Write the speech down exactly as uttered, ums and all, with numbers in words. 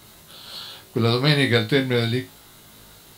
Quella domenica, al termine